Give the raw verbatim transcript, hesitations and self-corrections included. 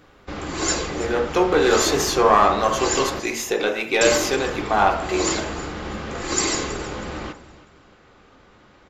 Nell'ottobre dello stesso anno sottoscrisse la Dichiarazione di Martin.